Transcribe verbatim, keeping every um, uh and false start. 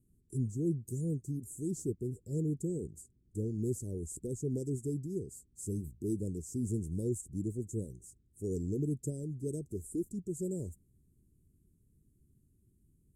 Enjoy guaranteed free shipping and returns. Don't miss our special Mother's Day deals. Save big on the season's most beautiful trends. For a limited time, get up to fifty percent off